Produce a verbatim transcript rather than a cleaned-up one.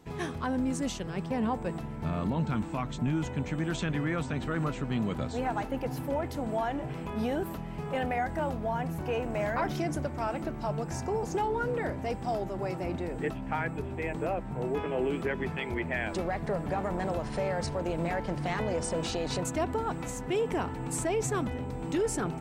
I'm a musician. I can't help it. Uh, longtime Fox News contributor Sandy Rios, thanks very much for being with us. We have, I think it's four to one youth in America wants gay marriage. Our kids are the product of public schools. No wonder they poll the way they do. It's time to stand up or we're going to lose everything we have. Director of Governmental Affairs for the American Family Association. Step up. Speak up. Say something. Do something.